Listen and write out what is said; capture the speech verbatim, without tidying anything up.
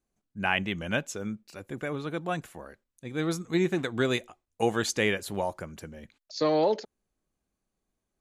ninety minutes, and I think that was a good length for it. Like, there wasn't anything that really overstayed its welcome to me. So ultimately,